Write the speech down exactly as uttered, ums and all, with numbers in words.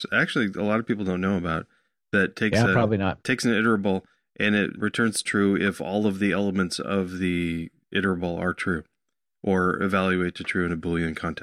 actually a lot of people don't know about, that takes yeah, a, probably not. takes an iterable and it returns true if all of the elements of the iterable are true, or evaluate to true in a Boolean context.